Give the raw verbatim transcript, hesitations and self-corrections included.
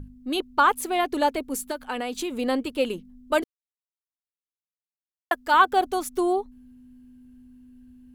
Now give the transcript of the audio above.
मी पाच वेळा तुला ते पुस्तक आणायची विनंती केली पण का करतोस तू?